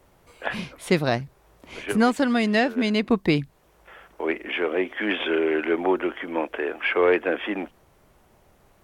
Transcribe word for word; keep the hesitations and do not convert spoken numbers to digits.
C'est vrai. Je... C'est non seulement une œuvre, mais une épopée. Oui, je récuse le mot documentaire. Shoah est un film